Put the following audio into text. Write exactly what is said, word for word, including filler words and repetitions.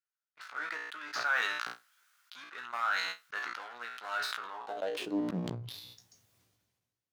Before you get too excited, keep in mind that it only applies to local legends.